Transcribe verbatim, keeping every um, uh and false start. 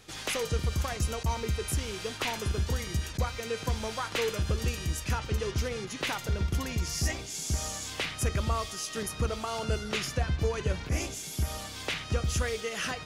Soldier for Christ, no army fatigue. I'm calm as the breeze, rocking it from Morocco to Belize. Copping your dreams, you copping them, please. Take them out the streets, put them on the leash. That boy a beast. Young Trey get hype